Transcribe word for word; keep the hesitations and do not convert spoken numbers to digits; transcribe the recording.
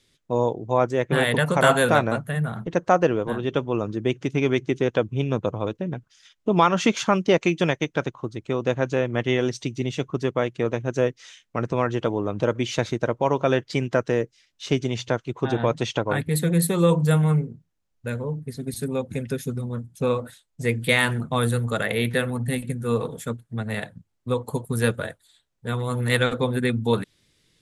হ- হওয়া যে হ্যাঁ, একেবারে খুব এটা তো খারাপ তাদের তা না। ব্যাপার, তাই না? এটা তাদের ব্যাপার, হ্যাঁ। যেটা বললাম যে ব্যক্তি থেকে ব্যক্তিতে এটা ভিন্নতর হবে, তাই না? তো মানসিক শান্তি এক একজন এক একটাতে খোঁজে, কেউ দেখা যায় ম্যাটেরিয়ালিস্টিক জিনিসে খুঁজে পায়, কেউ দেখা যায় মানে তোমার যেটা বললাম যারা বিশ্বাসী তারা পরকালের চিন্তাতে সেই জিনিসটা আর কি খুঁজে হ্যাঁ, পাওয়ার চেষ্টা আর করে। কিছু কিছু লোক যেমন, দেখো, কিছু কিছু লোক কিন্তু শুধুমাত্র যে জ্ঞান অর্জন করা এইটার মধ্যেই কিন্তু সব মানে লক্ষ্য খুঁজে পায়। যেমন এরকম যদি বলি,